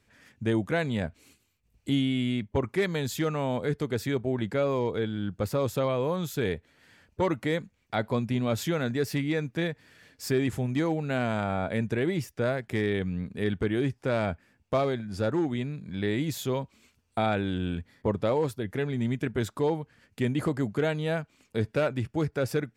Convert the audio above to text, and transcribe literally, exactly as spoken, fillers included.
de Ucrania. ¿Y por qué menciono esto que ha sido publicado el pasado sábado once? Porque a continuación, al día siguiente, se difundió una entrevista que el periodista Pavel Zarubin le hizo al portavoz del Kremlin, Dmitry Peskov, quien dijo que Ucrania está dispuesta a hacer